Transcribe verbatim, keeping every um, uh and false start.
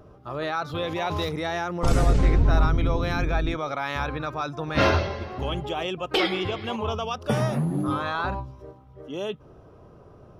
अबे यार सोएब यार देख रहा है यार मुरादाबाद के कितना हरामी लोग हैं यार, गाली बक रहा है यार बिना फालतू में यार। कौन जाहिल बदतमीज है अपने मुरादाबाद का है? हाँ यार ये